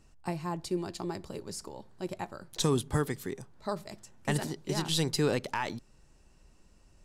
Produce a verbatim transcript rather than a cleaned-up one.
I had too much on my plate with school, like ever. So it was perfect for you. Perfect. And it's, then, it's yeah. interesting too, like at